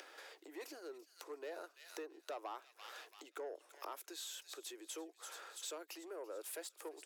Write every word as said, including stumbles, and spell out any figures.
I virkeligheden på nær den, der var i går aftes på T V to, så har klima jo været et fast punkt